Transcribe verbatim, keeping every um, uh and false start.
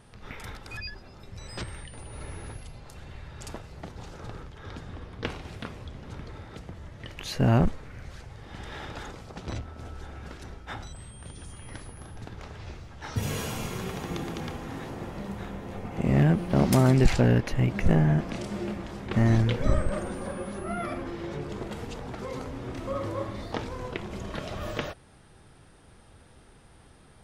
What's that? Yeah, don't mind if I take that. And